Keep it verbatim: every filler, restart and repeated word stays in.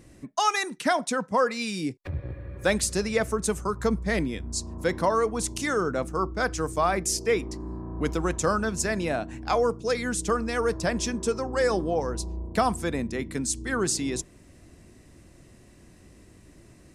on Encounter Party! Thanks to the efforts of her companions, Vikara was cured of her petrified state. With the return of Xenia, our players turn their attention to the Rail Wars, confident a conspiracy is